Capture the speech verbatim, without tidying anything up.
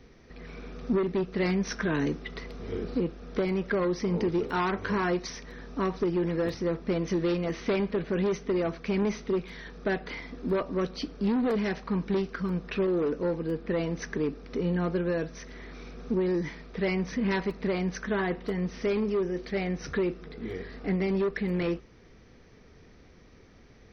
will be transcribed. Yes. It, then it goes into also. the archives of the University of Pennsylvania Center for History of Chemistry, but what, what you will have complete control over the transcript. In other words, we'll trans have it transcribed and send you the transcript, yes. and then you can make